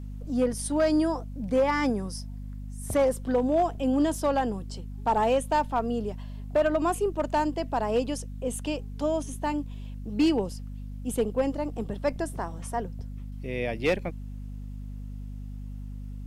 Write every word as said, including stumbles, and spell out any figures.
y el sueño de años se desplomó en una sola noche para esta familia. Pero lo más importante para ellos es que todos están vivos y se encuentran en perfecto estado de salud. Eh, ayer